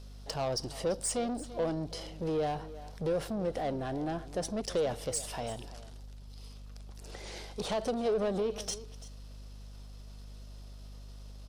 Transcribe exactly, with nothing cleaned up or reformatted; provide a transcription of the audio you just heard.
zweitausendvierzehn und wir dürfen miteinander das Maitreya-Fest feiern. Ich hatte mir überlegt,